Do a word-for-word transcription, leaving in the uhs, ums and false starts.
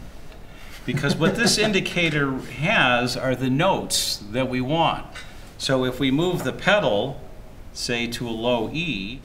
Because what this indicator has are the notes that we want. So if we move the pedal, say to a low E,